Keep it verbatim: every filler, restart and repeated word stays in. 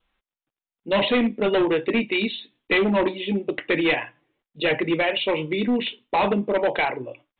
No sempre la uretritis té un origen bacterià, ja que diversos virus poden provocar-la.